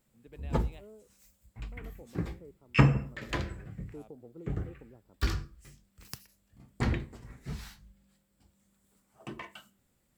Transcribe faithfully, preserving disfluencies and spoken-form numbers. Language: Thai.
มันจะเป็นแนวนี้ไงไม่แล้วผมไม่เคยทำคือผมผมก็เลยอยากให้ผมอยากทำ